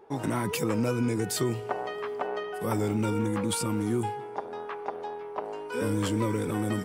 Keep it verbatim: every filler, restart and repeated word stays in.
And I'd kill another nigga too, before I let another nigga do something to you. As long as you know that, don't let him